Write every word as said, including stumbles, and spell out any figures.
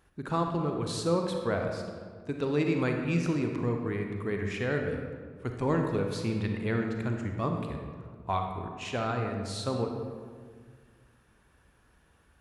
The compliment was so expressed that the lady might easily appropriate the greater share of it, for Thorncliff seemed an errant country bumpkin, awkward, shy, and somewhat